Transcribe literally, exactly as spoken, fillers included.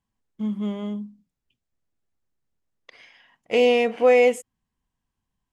Ujú. Eh, pues